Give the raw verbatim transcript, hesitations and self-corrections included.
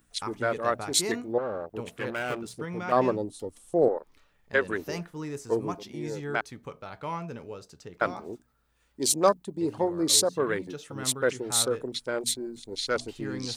So that, that artistic in, law which demands the, the predominance of four everywhere. Thankfully, this is much easier to put back on than it was to take off. Is not to be wholly separated from special circumstances, necessities,